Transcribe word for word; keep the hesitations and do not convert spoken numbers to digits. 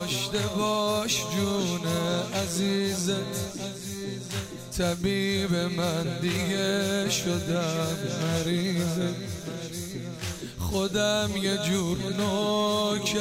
داشته باش جون عزیزت، طبیب من دیگه شدم مریضت، خودم یه جور نوک